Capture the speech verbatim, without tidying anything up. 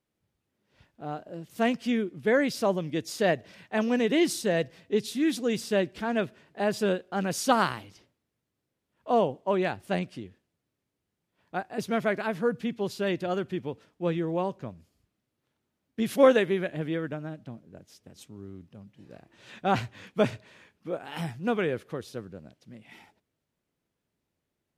Uh, thank you very seldom gets said. And when it is said, it's usually said kind of as a, an aside. Oh, oh yeah, thank you. Uh, as a matter of fact, I've heard people say to other people, well, you're welcome. Before they've even, have you ever done that? Don't, that's that's rude, don't do that. Uh, but, but uh, nobody, of course, has ever done that to me.